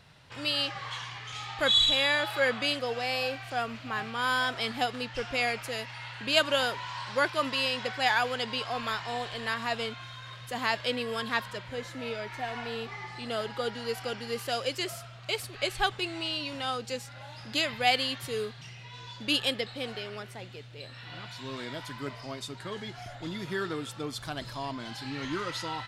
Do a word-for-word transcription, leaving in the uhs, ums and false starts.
me prepare for being away from my mom and help me prepare to be able to work on being the player I want to be on my own and not having to have anyone have to push me or tell me, you know, go do this, go do this. So it just, it's, it's helping me, you know, just get ready to be independent once I get there. Absolutely, and that's a good point. So Kobe, when you hear those those kind of comments, and you know, you're a sophomore,